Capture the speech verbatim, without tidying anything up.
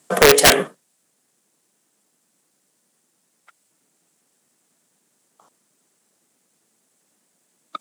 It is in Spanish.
aprovecharlo.